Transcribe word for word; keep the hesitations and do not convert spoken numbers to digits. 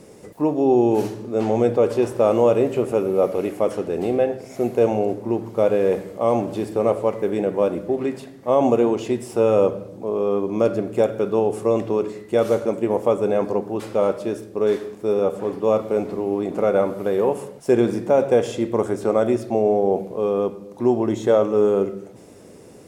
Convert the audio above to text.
Clubul în momentul acesta nu are niciun fel de datorii față de nimeni. Suntem un club care am gestionat foarte bine banii publici. Am reușit să uh, mergem chiar pe două fronturi, chiar dacă în prima fază ne-am propus că acest proiect a fost doar pentru intrarea în play-off. Seriozitatea și profesionalismul uh, clubului și al